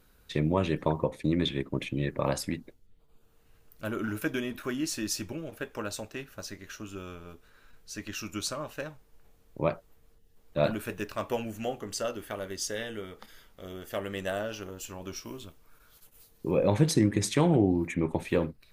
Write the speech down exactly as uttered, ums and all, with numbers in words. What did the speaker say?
Chez moi, j'ai pas encore fini, mais je vais continuer par la suite. Ah, Le, le fait de nettoyer, c'est c'est bon en fait pour la santé. Enfin, c'est quelque chose, euh, c'est quelque chose de sain à faire. Ouais. Hein, Ah, Le fait d'être un peu en mouvement comme ça, de faire la vaisselle, euh, euh, faire le ménage, euh, ce genre de choses. ouais. En fait, c'est une question où tu me confirmes.